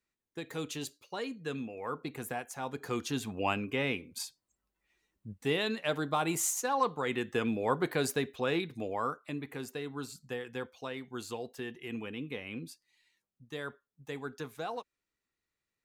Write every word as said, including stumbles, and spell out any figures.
The coaches played them more because that's how the coaches won games. Then everybody celebrated them more because they played more and because they res- their their play resulted in winning games. Their they were developed